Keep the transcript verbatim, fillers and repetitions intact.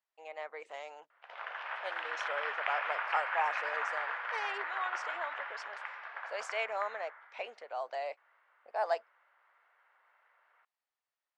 and everything, and news stories about like car crashes and hey, you want to stay home for Christmas. So I stayed home and I painted all day. I got like